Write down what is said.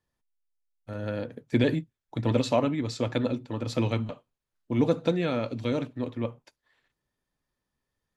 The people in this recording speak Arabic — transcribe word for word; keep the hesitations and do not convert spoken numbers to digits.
آه، ابتدائي كنت مدرسة عربي، بس بعد كده نقلت مدرسة لغات بقى، واللغة التانية اتغيرت من وقت لوقت.